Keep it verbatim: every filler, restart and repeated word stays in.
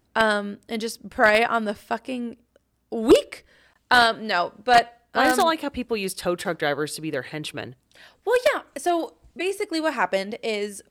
um, and just prey on the fucking weak. Um, no, but um, I just don't like how people use tow truck drivers to be their henchmen. Well, yeah. So basically, what happened is